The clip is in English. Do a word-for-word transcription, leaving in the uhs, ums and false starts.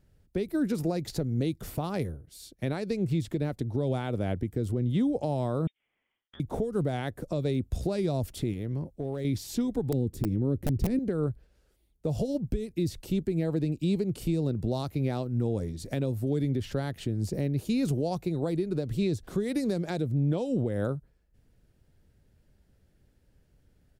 Baker just likes to make fires, and I think he's going to have to grow out of that, because when you are a quarterback of a playoff team or a Super Bowl team or a contender, the whole bit is keeping everything even keel and blocking out noise and avoiding distractions, and he is walking right into them. He is creating them out of nowhere.